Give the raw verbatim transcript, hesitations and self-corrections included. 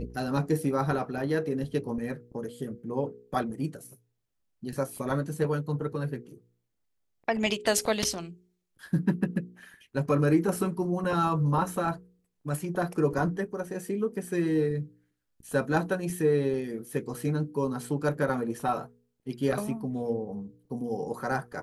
Además que si vas a la playa tienes que comer, por ejemplo, palmeritas. Y esas solamente se pueden comprar con efectivo. Palmeritas, ¿cuáles son? Las palmeritas son como unas masas, masitas crocantes, por así decirlo, que se, se aplastan y se, se cocinan con azúcar caramelizada. Y queda así Oh, como, como hojarasca.